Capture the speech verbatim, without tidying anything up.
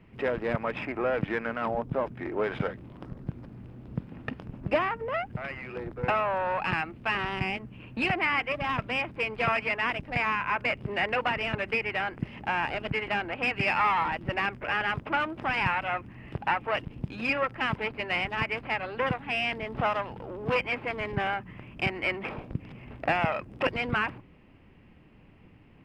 Tells you how much she loves you, and then I want to talk to you. Wait a second. Governor? How are you, Lady Bird? Oh, I'm fine. You and I did our best in Georgia, and I declare, I bet nobody ever did it on, uh, ever did it on the heavier odds, and I'm, and I'm plumb proud of, of what you accomplished in there, and I just had a little hand in sort of witnessing and, uh, and, and uh, putting in my